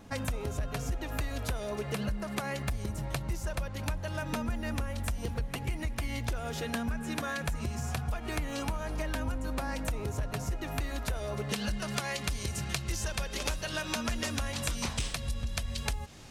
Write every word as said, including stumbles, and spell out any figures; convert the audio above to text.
What do you want, girl? I want to buy things. I just see the future with the lot of fine kids. This about the girl, I'm a man,